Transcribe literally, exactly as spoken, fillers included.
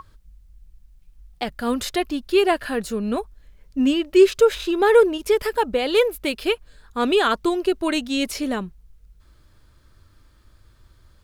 অ্যাকাউন্টটা টিকিয়ে রাখার জন্য নির্দিষ্ট সীমারও নীচে থাকা ব্যালেন্স দেখে আমি আতঙ্কে পড়ে গিয়েছিলাম।